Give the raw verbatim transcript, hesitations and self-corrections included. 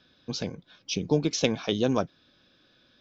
性，全攻擊性係因為